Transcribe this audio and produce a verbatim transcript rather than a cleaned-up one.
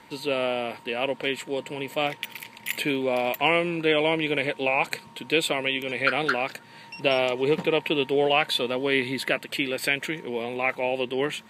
This is uh, the Auto Page four twenty-five. To uh, arm the alarm, you're going to hit lock. To disarm it, you're going to hit unlock. The, we hooked it up to the door lock, so that way he's got the keyless entry. It will unlock all the doors.